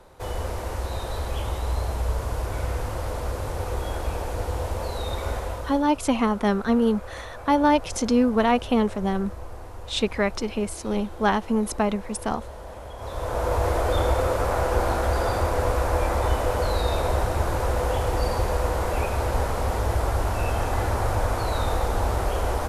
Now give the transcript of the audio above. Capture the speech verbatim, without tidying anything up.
I like to have them. I mean, I like to do what I can for them, she corrected hastily, laughing in spite of herself.